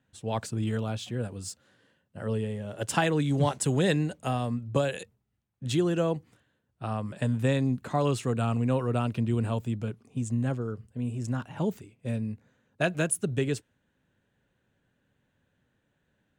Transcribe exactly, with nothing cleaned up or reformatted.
walks of the year last year. That was not really a, a title you want to win. Um, but Giolito um, and then Carlos Rodon. We know what Rodon can do when healthy, but he's never, I mean, he's not healthy. And that that's the biggest